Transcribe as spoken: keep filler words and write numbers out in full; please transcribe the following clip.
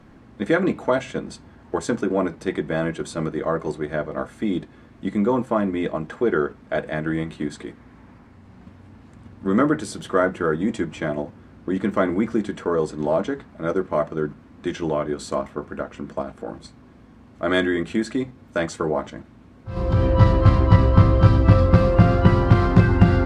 And if you have any questions, or simply want to take advantage of some of the articles we have on our feed, you can go and find me on Twitter at Andrew Yankiewski. Remember to subscribe to our YouTube channel, where you can find weekly tutorials in Logic and other popular digital audio software production platforms. I'm Andrew Yankiewski. Thanks for watching.